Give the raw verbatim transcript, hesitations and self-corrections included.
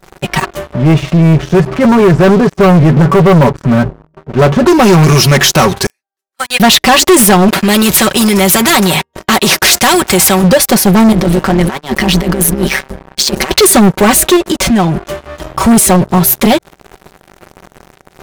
Jeśli wszystkie moje zęby są jednakowo mocne, dlaczego mają różne kształty? Ponieważ każdy ząb ma nieco inne zadanie, a ich kształty są dostosowane do wykonywania każdego z nich. Siekacze są płaskie i tną. Kły są ostre,